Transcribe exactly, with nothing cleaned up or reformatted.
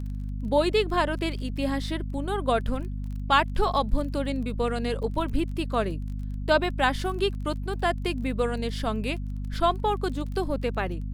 বৈদিক ভারতের ইতিহাসের পুনর্গঠন পাঠ্য অভ্যন্তরীণ বিবরণের ওপর ভিত্তি করে, তবে প্রাসঙ্গিক প্রত্নতাত্ত্বিক বিবরণের সঙ্গে সম্পর্কযুক্ত হতে পারে।